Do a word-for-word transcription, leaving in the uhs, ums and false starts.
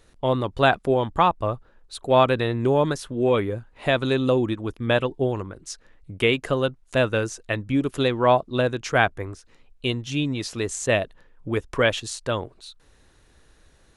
On the platform proper squatted an enormous warrior, heavily loaded with metal ornaments, gay-colored feathers, and beautifully wrought leather trappings, ingeniously set with precious stones.